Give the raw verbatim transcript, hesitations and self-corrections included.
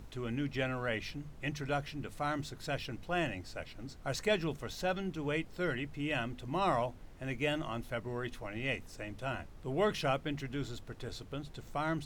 to a New Generation Introduction to Farm Succession Planning sessions are scheduled for seven to eight thirty p.m. tomorrow and again on February twenty-eighth, same time. The workshop introduces participants to farm